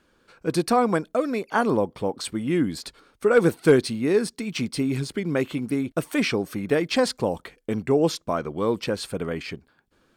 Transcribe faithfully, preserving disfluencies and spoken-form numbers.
At a time when only analogue clocks were used, for over thirty years D G T has been making the official FIDE chess clock, endorsed by the World Chess Federation.